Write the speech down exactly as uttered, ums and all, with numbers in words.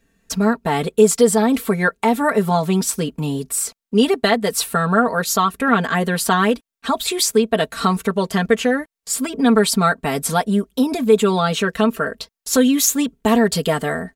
Smart Bed is designed for your ever-evolving sleep needs. Need a bed that's firmer or softer on either side? Helps you sleep at a comfortable temperature? Sleep Number Smart Beds let you individualize your comfort, so you sleep better together.